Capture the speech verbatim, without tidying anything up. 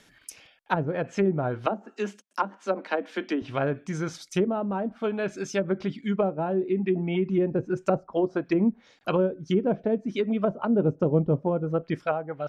Also erzähl mal, was ist Achtsamkeit für dich? Weil dieses Thema Mindfulness ist ja wirklich überall in den Medien, das ist das große Ding. Aber jeder stellt sich irgendwie was anderes darunter vor. Deshalb die Frage, was